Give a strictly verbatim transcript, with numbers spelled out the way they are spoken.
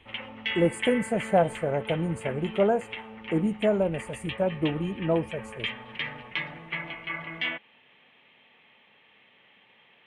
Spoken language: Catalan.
L'extensa xarxa de camins agrícoles evita la necessitat d'obrir nous accessos.